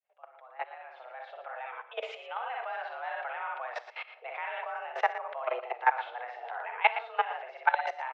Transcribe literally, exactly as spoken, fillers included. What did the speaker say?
por poderle resolver su problema. Y si no le puede resolver el problema, pues dejar el cuerno en seco por intentar resolver ese problema. Eso es una de las principales